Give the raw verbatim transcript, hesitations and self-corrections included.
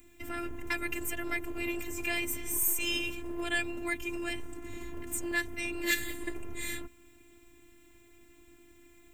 If I would ever consider microblading, because you guys see what I'm working with, it's nothing.